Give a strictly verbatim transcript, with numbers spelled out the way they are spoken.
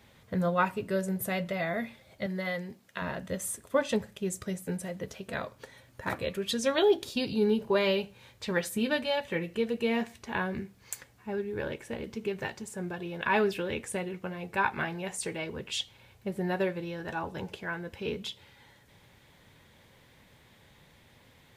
and the locket goes inside there, and then uh, this fortune cookie is placed inside the takeout package, which is a really cute, unique way to receive a gift or to give a gift. Um, I would be really excited to give that to somebody, and I was really excited when I got mine yesterday, which is another video that I'll link here on the page.